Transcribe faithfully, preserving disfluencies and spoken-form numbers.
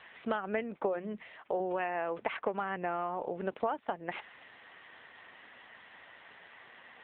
نسمع منكم وتحكوا معنا ونتواصل نحن.